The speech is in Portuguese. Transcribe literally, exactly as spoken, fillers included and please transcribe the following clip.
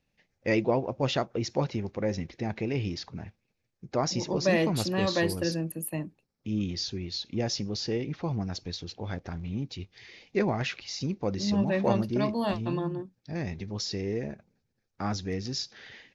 É igual apostar esportivo, por exemplo, tem aquele risco, né? Então, assim, se O, o você informa Bet, as né? O Bet pessoas. trezentos e sessenta. Isso, isso. E assim, você informando as pessoas corretamente, eu acho que sim, pode ser Não uma tem forma tanto de, de, problema, né? é, de você, às vezes.